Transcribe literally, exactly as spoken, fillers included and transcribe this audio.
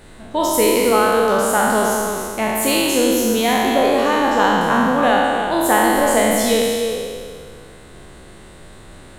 José Eduardo dos Santos erzählte uns mehr über ihr Heimatland Angola und seine Präsenz hier.